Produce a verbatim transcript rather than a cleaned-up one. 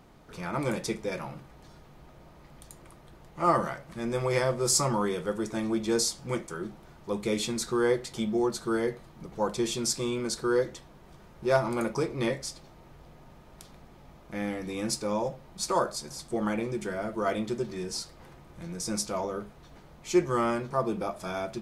account. I'm going to tick that on. Alright, and then we have the summary of everything we just went through. Location's correct, keyboard's correct, the partition scheme is correct. Yeah, I'm going to click next, and the install starts. It's formatting the drive, writing to the disk, and this installer should run probably about five to